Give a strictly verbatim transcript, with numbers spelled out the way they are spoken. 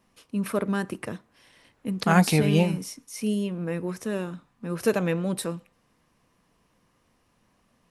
informática. Ah, qué bien. Entonces, sí, me gusta, me gusta también mucho.